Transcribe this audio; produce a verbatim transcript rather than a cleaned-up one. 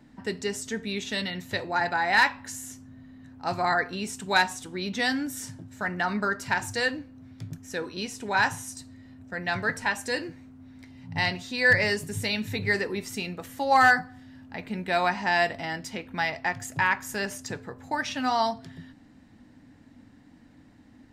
the distribution in fit y by x of our east-west regions for number tested. So east-west for number tested. And here is the same figure that we've seen before. I can go ahead and take my x-axis to proportional.